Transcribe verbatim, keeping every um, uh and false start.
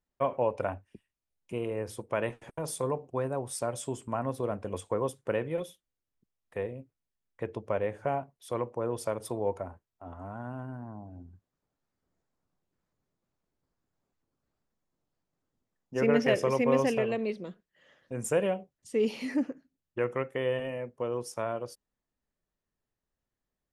O- Otra, que su pareja solo pueda usar sus manos durante los juegos previos. Ok. Que tu pareja solo puede usar su boca. Ah, yo Sí me creo que sal- solo sí me puedo salió la usar. misma. ¿En serio? Sí. Yo creo que puedo usar